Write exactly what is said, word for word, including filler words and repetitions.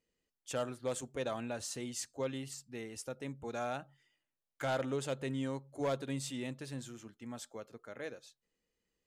Charles lo ha superado en las seis qualis de esta temporada. Carlos ha tenido cuatro incidentes en sus últimas cuatro carreras.